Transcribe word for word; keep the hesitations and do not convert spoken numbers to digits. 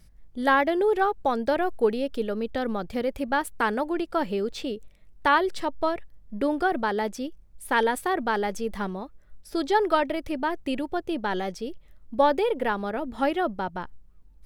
ଲାଡନୁର ପନ୍ଦର କୋଡ଼ିଏ କିଲୋମିଟର ମଧ୍ୟରେ ଥିବା ସ୍ଥାନଗୁଡ଼ିକ ହେଉଛି ତାଲ୍ ଛପର, ଡୁଙ୍ଗର ବାଲାଜୀ, ସାଲାସାର ବାଲାଜୀ ଧାମ, ସୁଜନଗଡ଼଼ରେ ଥିବା ତିରୁପତି ବାଲାଜୀ, ବଦେର ଗ୍ରାମର ଭୈରବ ବାବା ।